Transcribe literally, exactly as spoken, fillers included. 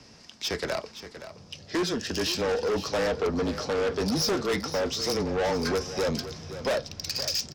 Check it out, check it out. Here's a traditional O clamp or mini clamp, and these are great clamps, there's nothing wrong with them, but